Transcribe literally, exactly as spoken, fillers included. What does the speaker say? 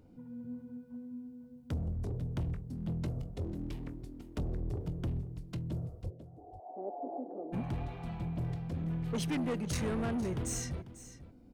Ich bin Birgit Schürmann mit